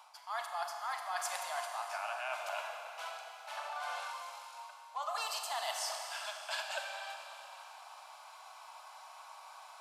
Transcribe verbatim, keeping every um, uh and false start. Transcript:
Orange box, orange box, get the orange box. Gotta have that. Well, Luigi tennis.